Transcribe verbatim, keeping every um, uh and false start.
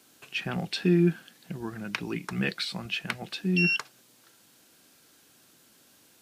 channel two, and we're going to delete mix on channel two.